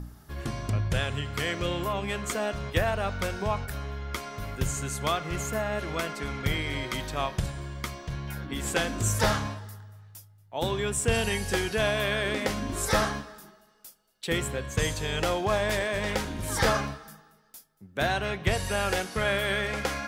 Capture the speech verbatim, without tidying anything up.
But then he came along and said, "Get up and walk." This is what he said when to me he talked. He said, "Stop all your sinning today. Stop, chase that Satan away. Stop, better get down and pray.